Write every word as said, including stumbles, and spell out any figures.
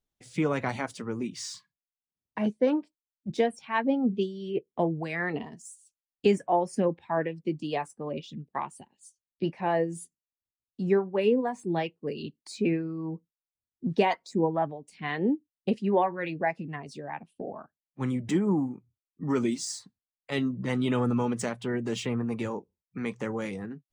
feel like I have to release? I think just having the awareness is also part of the de-escalation process, because you're way less likely to get to a level ten if you already recognize you're at a four. When you do release, and then, you know, in the moments after the shame and the guilt make their way in,